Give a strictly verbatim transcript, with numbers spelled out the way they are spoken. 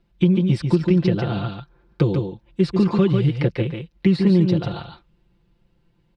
ᱤᱧ ᱥᱠᱩᱞ ᱛᱤᱧ ᱪᱟᱞᱟᱜᱼᱟ ᱛᱚ ᱥᱠᱩᱞ ᱠᱷᱚᱡ ᱦᱮᱡ ᱠᱟᱛᱮ ᱴᱤᱭᱩᱥᱚᱱᱤᱧ ᱪᱟᱞᱟᱜᱼᱟ।